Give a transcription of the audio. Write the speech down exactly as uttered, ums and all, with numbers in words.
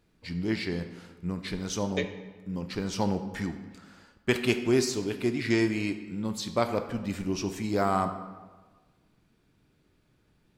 Invece non ce ne sono, non ce ne sono più. Perché questo? Perché dicevi non si parla più di filosofia